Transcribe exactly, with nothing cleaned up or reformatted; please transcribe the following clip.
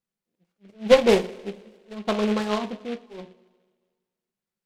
um robô. Esse tem um tamanho maior do que o corpo.